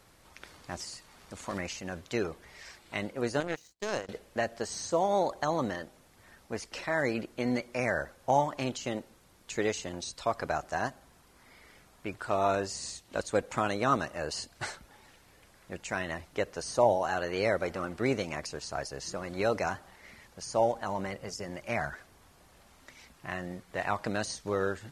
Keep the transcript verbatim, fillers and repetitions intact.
That's the formation of dew. And it was understood that the soul element was carried in the air. All ancient traditions talk about that because that's what pranayama is. You're trying to get the soul out of the air by doing breathing exercises. So in yoga, the soul element is in the air. And the alchemists were